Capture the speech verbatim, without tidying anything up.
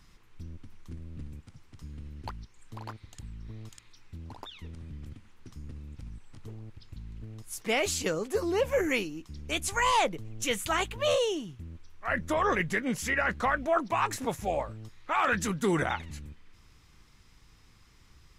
Special delivery! It's red, just like me! I totally didn't see that cardboard box before. How did you do that?